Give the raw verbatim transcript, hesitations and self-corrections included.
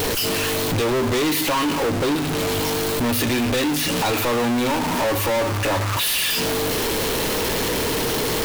They were based on Opel, Mercedes-Benz, Alfa Romeo or Ford trucks.